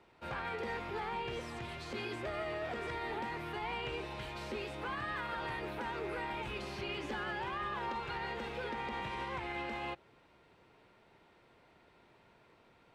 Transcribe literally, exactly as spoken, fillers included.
Find a place, she's losing her faith. She's falling from grace. She's all over the place.